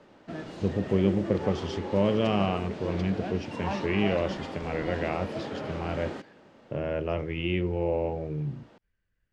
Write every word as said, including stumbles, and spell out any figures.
Dopo poi dopo per qualsiasi cosa naturalmente poi ci penso io a sistemare i ragazzi, a sistemare eh, l'arrivo,